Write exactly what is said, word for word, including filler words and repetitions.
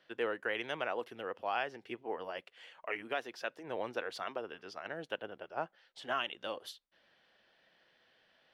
that they were grading them, and I looked in the replies, and people were like, "Are you guys accepting the ones that are signed by the designers?" Da da da da da. So now I need those.